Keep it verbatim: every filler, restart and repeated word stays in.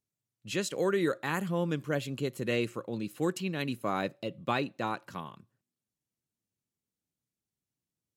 Just order your at-home impression kit today for only fourteen ninety-five at byte dot com.